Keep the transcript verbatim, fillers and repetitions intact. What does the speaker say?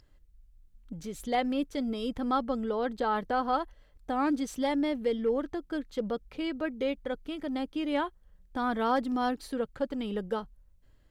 जिसलै में चेन्नई थमां बैंगलोर जा'रदा हा तां जिसलै में वेल्लोर तक्कर चबक्खे बड्डे ट्रक्कें कन्नै घिरेआ तां राजमार्ग सुरक्खत नेईं लग्गा।